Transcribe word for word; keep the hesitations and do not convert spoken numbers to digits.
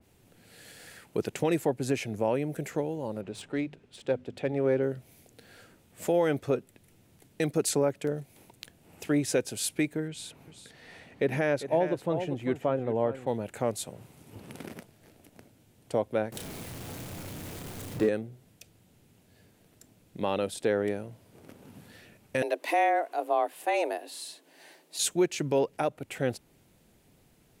with a twenty-four position volume control on a discrete stepped attenuator, four input input selector, three sets of speakers. It has, it all, has the all the functions you'd find in a large format console. Talkback, dim, mono stereo, and a pair of our famous switchable output trans